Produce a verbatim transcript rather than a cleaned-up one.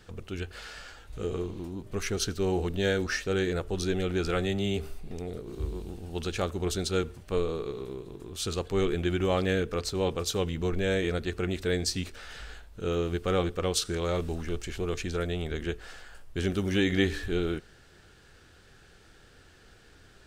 protože prošel si to hodně, už tady i na podzim měl dvě zranění, od začátku prosince se zapojil individuálně, pracoval, pracoval výborně, i na těch prvních trénincích vypadal, vypadal skvěle, ale bohužel přišlo další zranění, takže věřím tomu, že i kdy